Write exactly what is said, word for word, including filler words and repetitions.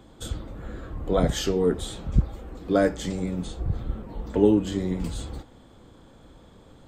black shorts, black jeans, blue jeans.